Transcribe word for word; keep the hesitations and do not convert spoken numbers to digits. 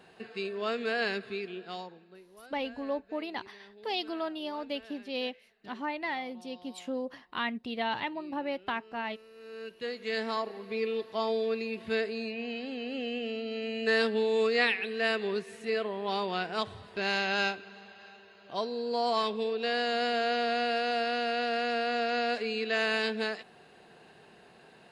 বা এগুলো পড়ি না। তো এগুলো নিয়েও দেখি যে হয় না যে কিছু আন্টিরা এমন ভাবে তাকায়। تجهر بالقول فإنه يعلم السر وأخفى الله لا إله